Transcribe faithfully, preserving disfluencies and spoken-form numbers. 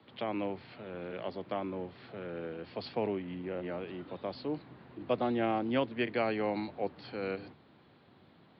tczanów, azotanów, fosforu i, i potasu. Badania nie odbiegają od